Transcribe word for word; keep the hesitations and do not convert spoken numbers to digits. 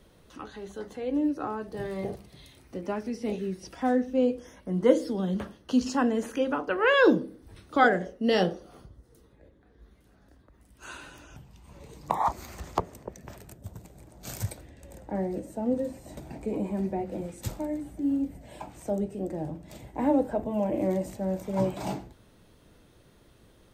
Okay, so Tayden's all done. The doctor said he's perfect. And this one keeps trying to escape out the room. Carter, no. All right, so I'm just getting him back in his car seat so we can go. I have a couple more errands to run today.